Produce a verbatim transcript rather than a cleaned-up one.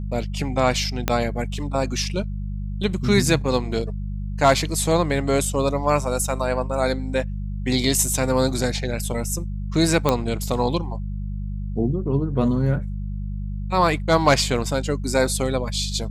kim daha şunu daha yapar, kim daha güçlü. Böyle bir Hı quiz hı. yapalım diyorum. Karşılıklı soralım. Benim böyle sorularım var zaten. Sen de hayvanlar aleminde bilgilisin. Sen de bana güzel şeyler sorarsın. Quiz yapalım diyorum. Sana olur mu? Olur olur, bana uyar. Tamam, ilk ben başlıyorum. Sana çok güzel bir soruyla başlayacağım.